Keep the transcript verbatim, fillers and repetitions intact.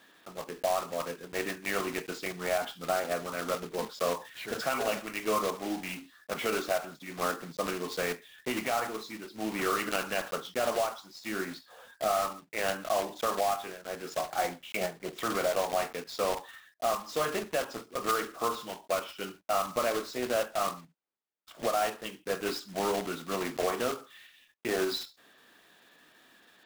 and what they thought about it, and they didn't nearly get the same reaction that I had when I read the book. So sure. It's kind of like when you go to a movie, I'm sure this happens to you, Mark, and somebody will say, hey, you got to go see this movie, or even on Netflix, you got to watch this series, um, and I'll start watching it, and I just like, I can't get through it, I don't like it. So um, so I think that's a, a very personal question, um, but I would say that um, what I think that this world is really void of is